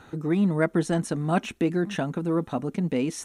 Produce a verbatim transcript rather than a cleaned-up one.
Green represents a much bigger chunk of the Republican base